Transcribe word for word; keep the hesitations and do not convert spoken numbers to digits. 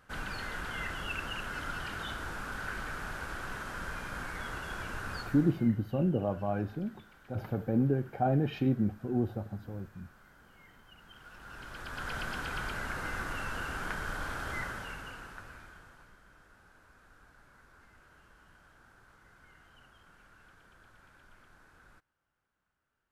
Natürlich in besonderer Weise, dass Verbände keine Schäden verursachen sollten.